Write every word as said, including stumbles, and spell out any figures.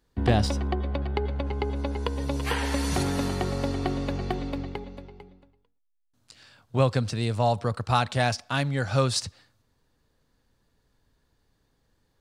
Best. Welcome to the Evolved Broker Podcast. I'm your host,